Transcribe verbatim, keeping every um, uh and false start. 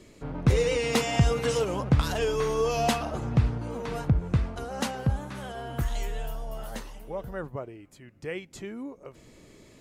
Welcome everybody to day two of